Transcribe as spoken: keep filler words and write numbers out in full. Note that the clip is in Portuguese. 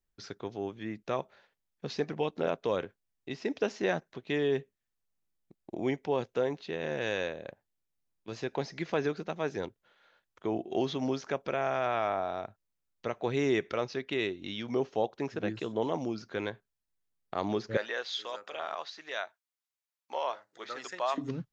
música que eu vou ouvir e tal, eu sempre boto no aleatório. E sempre dá certo, porque o importante é você conseguir fazer o que você tá fazendo. Porque eu ouço música pra, pra correr, pra não sei o quê. E o meu foco tem que ser naquilo, Isso. não na música, né? A música É, ali é só pra exatamente. auxiliar. Ó, É, vou dar um gostei do papo. incentivo, né?